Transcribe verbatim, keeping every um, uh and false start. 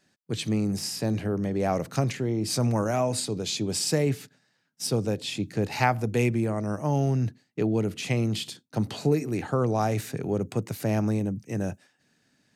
which means send her maybe out of country, somewhere else so that she was safe, so that she could have the baby on her own. It would have changed completely her life. It would have put the family in a, in a